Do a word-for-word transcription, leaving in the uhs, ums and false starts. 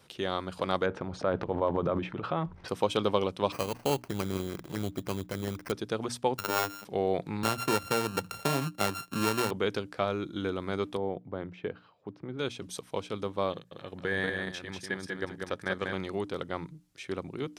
כי המכונה בעצם עושה את רוב העבודה בשבילך. בסופו של דבר לטווח הרחוק, אם אני, אם הוא פתאום מתעניין קצת יותר בספורט קראפט, או משהו אחר בתחום, אז יהיה לי הרבה יותר קל ללמד אותו בהמשך. חוץ מזה שבסופו של דבר הרבה אנשים עושים את זה גם קצת מעבר לנראות, אלא גם בשביל הבריאות.